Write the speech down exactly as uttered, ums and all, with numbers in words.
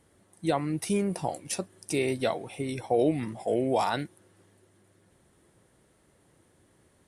任天堂出嘅遊戲好唔好玩